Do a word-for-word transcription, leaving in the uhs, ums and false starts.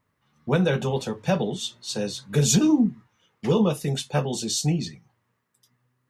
When their daughter Pebbles says "Gazoo!", Wilma thinks Pebbles is sneezing.